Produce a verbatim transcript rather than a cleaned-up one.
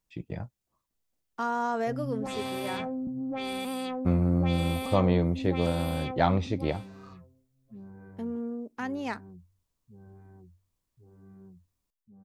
음식이야? 아, 외국 음식이야. 음, 그럼 이 음식은 양식이야? 음, 아니야.